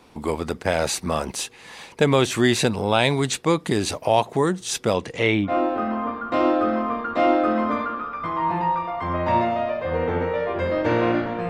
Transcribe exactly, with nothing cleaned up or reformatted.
over the past months. The most recent language book is Awkward, spelled A.